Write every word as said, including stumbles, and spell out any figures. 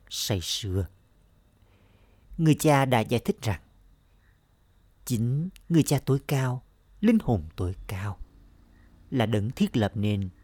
say sưa. Người cha đã giải thích rằng chính người cha tối cao, linh hồn tối cao, là đấng thiết lập nên